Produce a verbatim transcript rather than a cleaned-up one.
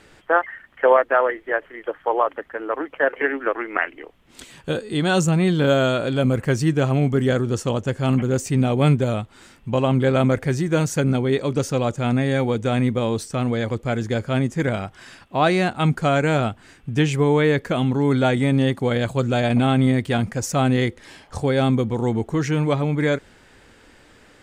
کەوا داوای زیاتری دەسەڵات دەکەن لە ڕووی کارژێری و لە ڕووی مالیەوە. ئێمە ئەزانین لە مەرکەزیدا هەموو بڕیار و دەسەڵاتەکان بەدەستی ناوەندە، بەڵام لێلا مەرکەزیدا سەرنەوەی ئەو دەسەڵاتانەیە و دانی باوەستان و یاخود پارێزگاکانی ترە. ئایا ئەم کارە دژ بەوەیە کە ئەمڕۆ لایەنێک و یاخود لایەنانێک یان کەسانێک خۆیان بە بڕۆ بکوژن و هەموو بڕیار